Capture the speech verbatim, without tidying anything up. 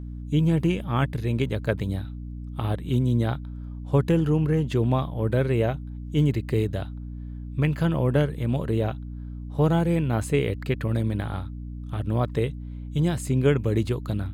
ᱤᱧ ᱟᱹᱰᱤ ᱟᱸᱴ ᱨᱮᱸᱜᱮᱡ ᱟᱠᱟᱫᱤᱧᱟᱹ ᱟᱨ ᱤᱧ ᱤᱧᱟᱹᱜ ᱦᱳᱴᱮᱞ ᱨᱩᱢ ᱨᱮ ᱡᱚᱢᱟᱜ ᱚᱰᱟᱨ ᱨᱮᱭᱟᱜ ᱤᱧ ᱨᱤᱠᱟᱹᱭᱮᱫᱟ, ᱢᱮᱱᱠᱷᱟᱱ ᱚᱰᱟᱨ ᱮᱢᱚᱜ ᱨᱮᱭᱟᱜ ᱦᱚᱨᱟ ᱨᱮ ᱱᱟᱥᱮ ᱮᱴᱠᱮᱴᱚᱬᱮ ᱢᱮᱱᱟᱜᱼᱟ ᱟᱨ ᱱᱚᱶᱟᱛᱮ ᱤᱧᱟᱹᱜ ᱥᱤᱸᱜᱟᱹᱲ ᱵᱟᱹᱲᱤᱡᱚᱜ ᱠᱟᱱᱟ ᱾